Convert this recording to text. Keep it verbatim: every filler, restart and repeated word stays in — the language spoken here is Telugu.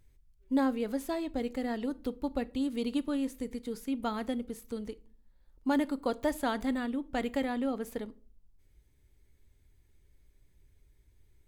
నా వ్యవసాయ పరికరాలు తుప్పుపట్టి, విరిగిపోయే స్థితి చూసి బాధనిపిస్తుంది. మనకు కొత్త సాధనాలు, పరికరాలు అవసరం.